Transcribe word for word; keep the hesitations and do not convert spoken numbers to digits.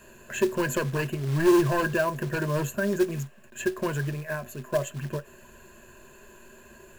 shitcoins start breaking really hard down compared to most things, it means shitcoins are getting absolutely crushed, and people are